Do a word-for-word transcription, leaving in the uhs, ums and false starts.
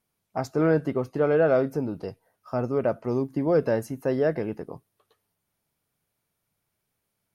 Astelehenetik ostiralera erabiltzen dute, jarduera produktibo eta hezitzaileak egiteko.